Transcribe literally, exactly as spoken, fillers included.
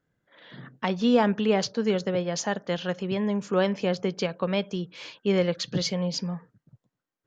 Allí amplía estudios de bellas artes, recibiendo influencias de Giacometti y del expresionismo.